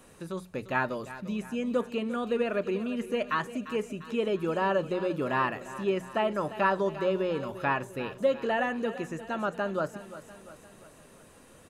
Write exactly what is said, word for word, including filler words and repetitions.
esos pecados, diciendo que no debe reprimirse, así que si quiere llorar, debe llorar, si está enojado, debe enojarse, declarando que se está matando así